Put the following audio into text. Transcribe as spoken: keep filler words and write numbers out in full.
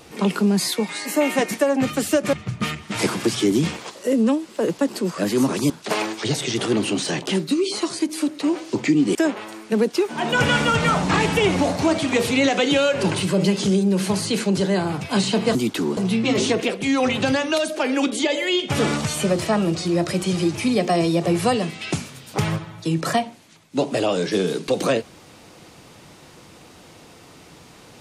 Parle comme un sourd. Ça, ça, tout à l'heure, t'as compris ce qu'il a dit? euh, Non, pas, pas tout. Ah, moi rien. Regarde ce que j'ai trouvé dans son sac. D'où il sort cette photo? Aucune idée. La voiture? Ah non, non, non, non! Arrêtez! Pourquoi tu lui as filé la bagnole? Attends, tu vois bien qu'il est inoffensif, on dirait un, un chien perdu. Du tout. Du bien, un chien perdu, on lui donne un os, pas une Audi A huit! Si c'est votre femme qui lui a prêté le véhicule, il n'y a, y a pas eu vol. Il y a eu prêt. Bon, ben alors, je... pour prêt.